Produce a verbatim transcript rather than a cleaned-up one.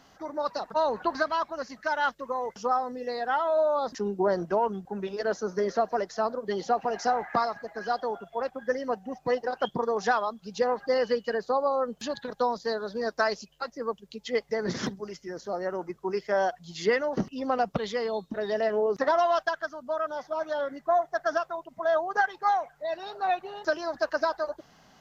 Турмота. О, тук за малко да си вкара автогол Жоао Милерао. Шунгуендон комбинира с Денислав Александров. Денислав Александров пада в наказателното поле. Тук дали има дуспа, играта продължава. Гиджеров не е заинтересован. Жълт картон се размина тази ситуация, въпреки че девет футболисти на Славия обиколиха Гидженов. Има напрежение определено. Сега нова атака за отбора на Славия. Никол в наказателното поле. Удар и гол! Един на един. Салинов наказателното